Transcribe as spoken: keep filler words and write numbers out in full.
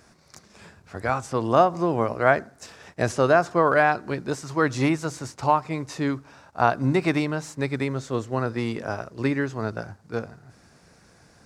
For God so loved the world, right? And so that's where we're at. We, this is where Jesus is talking to uh, Nicodemus. Nicodemus was one of the uh, leaders, one of the, the